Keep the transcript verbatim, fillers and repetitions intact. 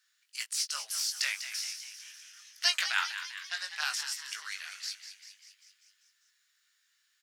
it still stinks. Think about it, and then pass us the Doritos.